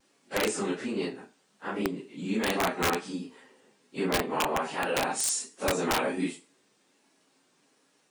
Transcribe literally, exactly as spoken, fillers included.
based on opinion. I mean, you may like Nike, you may might like Adidas, doesn't matter who's